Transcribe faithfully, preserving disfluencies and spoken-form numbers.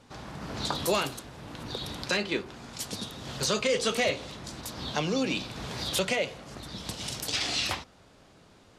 Go on. Thank you. It's okay, it's okay. I'm Rudy. It's okay.